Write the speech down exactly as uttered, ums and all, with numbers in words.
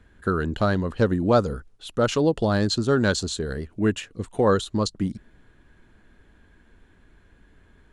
In time of heavy weather, special appliances are necessary, which, of course, must be